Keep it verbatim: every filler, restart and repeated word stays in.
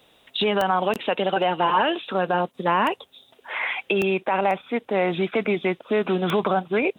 Je viens d'un endroit qui s'appelle Roberval, sur le bord du lac. Et par la suite, j'ai fait des études au Nouveau-Brunswick.